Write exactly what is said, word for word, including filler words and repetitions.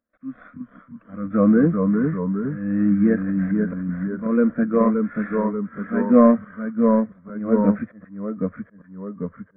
narodzony, jest, jest symbolem tego, tego, tego, tego, tego,